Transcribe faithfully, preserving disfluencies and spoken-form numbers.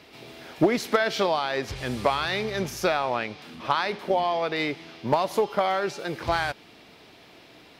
We specialize in buying and selling high quality muscle cars and classics.